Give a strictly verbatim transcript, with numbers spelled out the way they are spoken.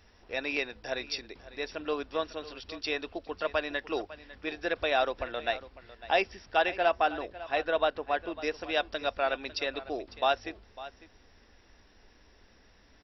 NIA నిర్ధారించింది. దేశంలో విధ్వంసం సృష్టించేందుకు కుట్ర పన్నినట్లు వీరిద్దరిపై ఆరోపణలున్నాయి. ఐసిస్ కార్యకలాపాలను హైదరాబాద్ తో పాటు దేశవ్యాప్తంగా ప్రారంభించేందుకు బాసిత్